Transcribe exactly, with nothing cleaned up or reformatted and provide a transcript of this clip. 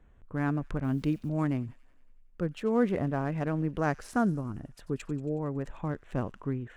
Grandma put on deep mourning, but Georgia and I had only black sunbonnets, which we wore with heartfelt grief.